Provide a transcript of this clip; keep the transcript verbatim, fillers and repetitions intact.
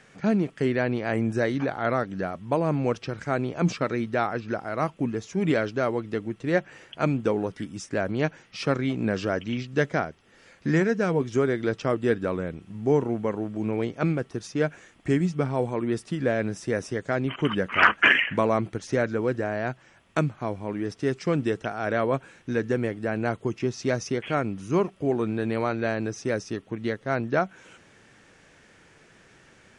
کانی قەیرانی ئاینزایی لە عێراقدا، بەڵام وەرچەرخانی ئەم شەڕی داعش لە عێراق و لە سووریاشدا وەک دەگوترێ ئەم دەوڵەتی ئیسلامیە شەڕی نەژادیش دەکات. لێرەدا وەک زۆرێک لە چاودێر دەڵێن بۆ ڕوبەڕووبوونەوەی ئەم مەترسیە پێویست بە هاوهەڵوێستی لایەنە سیاسیەکانی کوردەکە، بەڵام پرسیار لەوەدایە ئەم هاوهەڵوێستیە چۆن دێتە ئاراوە لە دەمێکدا ناکۆچیە سیاسیەکان زۆر قوڵن لە نێوان لایەنە سیاسی کوردیەکاندا